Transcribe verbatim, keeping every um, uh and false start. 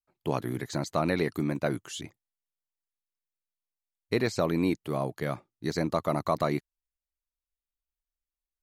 tuhatyhdeksänsataaneljäkymmentäyksi. Edessä oli niittyaukea ja sen takana kataikko.